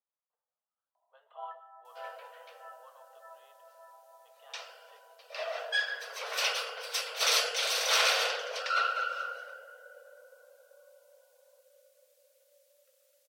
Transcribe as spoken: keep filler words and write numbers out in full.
Benthorn was considered one of the great mechanistic